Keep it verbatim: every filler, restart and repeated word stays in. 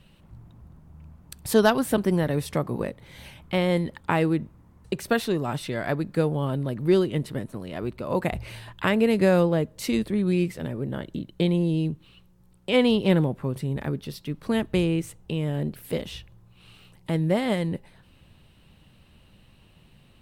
So that was something that I would struggle with. And I would, especially last year, I would go on like really intermittently. I would go, okay, I'm going to go like two, three weeks and I would not eat any, any animal protein. I would just do plant-based and fish. And then